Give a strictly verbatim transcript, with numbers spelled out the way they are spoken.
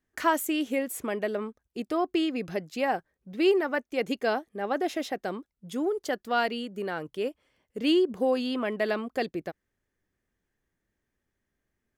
खासी हिल्स् मण्डलम् इतोपि विभज्य द्विनवत्यधिक नवदशशतं जून् चत्वारि दिनाङ्के री भोई मण्डलं कल्पितम्।